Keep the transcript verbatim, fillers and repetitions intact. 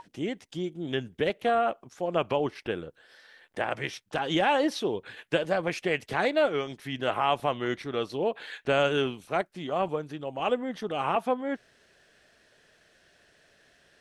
Geht gegen einen Bäcker vor einer Baustelle. Da, da, ja, ist so. Da, da bestellt keiner irgendwie eine Hafermilch oder so. Da äh, fragt die, ja, wollen Sie normale Milch oder Hafermilch?